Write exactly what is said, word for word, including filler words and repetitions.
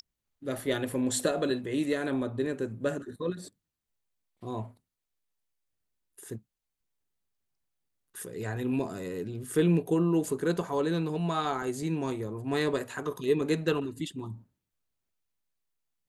ده في يعني في المستقبل البعيد، يعني اما الدنيا تتبهدل خالص. اه. في في- يعني الم... الفيلم كله فكرته حوالين ان هم عايزين ميه، الميه بقت حاجه قيمه جدا ومفيش ميه.